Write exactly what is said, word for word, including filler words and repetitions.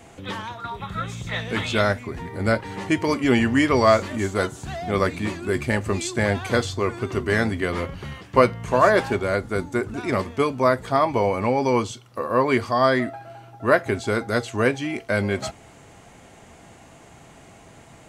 Exactly, and that people, you know, you read a lot is that, you know, like you, they came from Stan Kessler, put the band together, but prior to that, that, that you know, the Bill Black combo and all those early high records, that that's Reggie, and it's